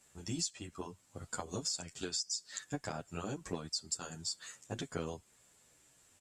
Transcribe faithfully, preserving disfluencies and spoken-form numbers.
These people were a couple of cyclists, a gardener employed sometimes, and a girl.